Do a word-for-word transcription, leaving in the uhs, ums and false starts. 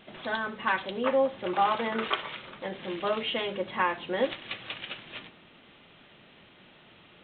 some pack of needles, some bobbins, and some bow shank attachments.